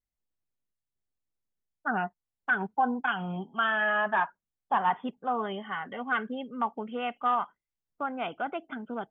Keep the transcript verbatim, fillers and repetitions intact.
ค่ะต่างคนต่างมาแบบสารทิศเลยค่ะด้วยความที่มากรุงเทพก็ส่วนใหญ่ก็เด็กต่างจังหวัด